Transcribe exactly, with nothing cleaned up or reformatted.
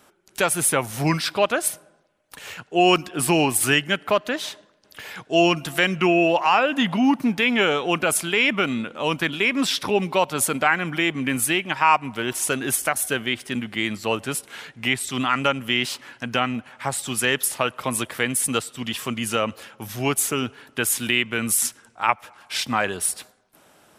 das ist der Wunsch Gottes und so segnet Gott dich. Und wenn du all die guten Dinge und das Leben und den Lebensstrom Gottes in deinem Leben, den Segen haben willst, dann ist das der Weg, den du gehen solltest. Gehst du einen anderen Weg, dann hast du selbst halt Konsequenzen, dass du dich von dieser Wurzel des Lebens abschneidest.